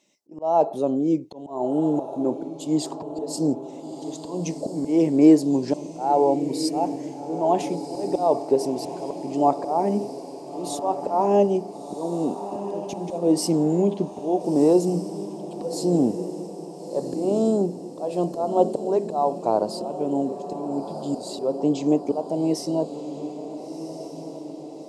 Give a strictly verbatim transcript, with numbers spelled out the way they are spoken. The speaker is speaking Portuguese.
ir lá com os amigos, tomar uma, comer um petisco, porque assim, questão de comer mesmo, jantar ou almoçar, eu não achei tão legal, porque assim, você acaba pedindo uma carne, e só a carne, um, um tipo de arroz assim, muito pouco mesmo, tipo assim, é bem, pra jantar não é tão legal, cara, sabe, eu não gostei muito disso, e o atendimento lá também assim não é tão